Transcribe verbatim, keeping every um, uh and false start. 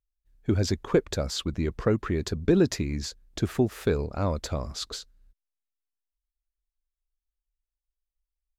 who has equipped us with the appropriate abilities to fulfill our tasks.